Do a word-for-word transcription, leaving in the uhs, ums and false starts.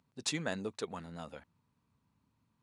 The two men looked at one another.